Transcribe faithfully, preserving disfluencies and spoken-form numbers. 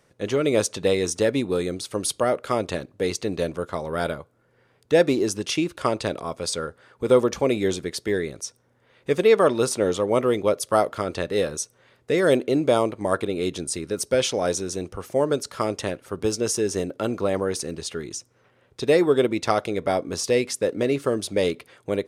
And joining us today is Debbie Williams from Sprout Content, based in Denver, Colorado. Debbie is the Chief Content Officer with over twenty years of experience. If any of our listeners are wondering what Sprout Content is, they are an inbound marketing agency that specializes in performance content for businesses in unglamorous industries. Today we're going to be talking about mistakes that many firms make when